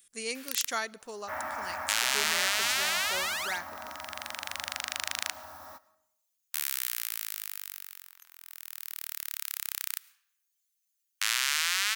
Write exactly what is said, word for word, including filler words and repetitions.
The English tried to pull up the planks, but the Americans ran forward rapidly.